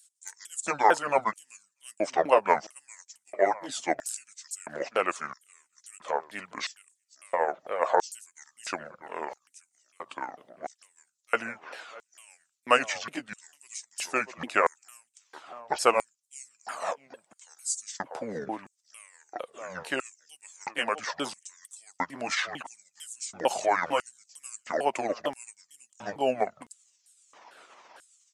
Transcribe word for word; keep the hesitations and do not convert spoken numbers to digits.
از اینا گفتم قبلا آرد نیست و مختلفی تبدیل بشه هست که ولی من یه چیزی که فکر میکرد مثلا پول که قیمتش شده زیادی مشکل خواهی که آقا تو رفتم